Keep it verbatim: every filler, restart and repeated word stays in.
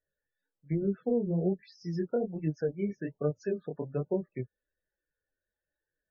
Безусловно, общество языка будет содействовать процессу подготовки